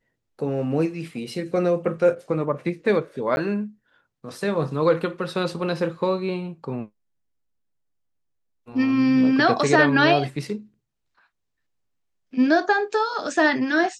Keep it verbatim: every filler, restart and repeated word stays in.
como muy difícil cuando, parta- cuando partiste, porque igual, no sé, vos, no cualquier persona se pone a hacer hockey, como, como, ¿no Mm, no, o encontraste que sea, era no es, medio difícil? no tanto, o sea, no es